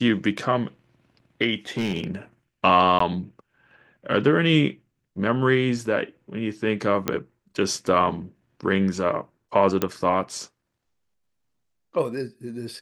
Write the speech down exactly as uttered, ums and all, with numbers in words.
you become eighteen, um, are there any memories that when you think of it just um, brings up positive thoughts? Oh, this, this